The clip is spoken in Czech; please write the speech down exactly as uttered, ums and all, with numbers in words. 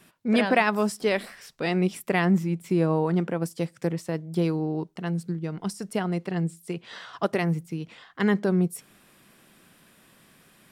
Nepravostiach spojených s tranzíciou, o nepravostiach, ktoré sa dejú trans ľuďom, o sociálnej tranzícii, o tranzícii anatomickej.